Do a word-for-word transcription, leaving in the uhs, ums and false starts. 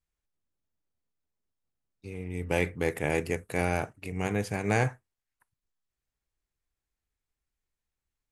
Eh, baik-baik aja, Kak. Gimana sana?